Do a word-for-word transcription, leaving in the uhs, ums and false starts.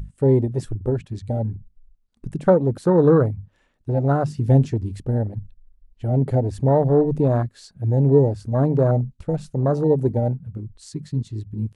afraid that this would burst his gun. But the trout looked so alluring that at last he ventured the experiment. John cut a small hole with the axe, and then Willis, lying down, thrust the muzzle of the gun about six inches beneath